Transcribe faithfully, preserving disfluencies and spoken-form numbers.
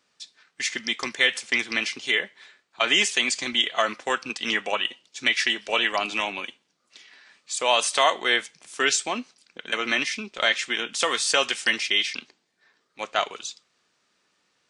which could be compared to things we mentioned here, how these things can be are important in your body to make sure your body runs normally. So I'll start with the first one that was mentioned, or actually we'll start with cell differentiation, what that was.